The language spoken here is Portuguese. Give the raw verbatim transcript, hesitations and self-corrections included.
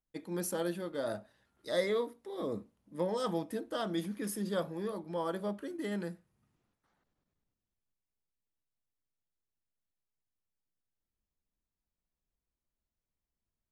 E começaram a jogar. E aí eu, pô, vamos lá, vamos tentar. Mesmo que seja ruim, alguma hora eu vou aprender, né?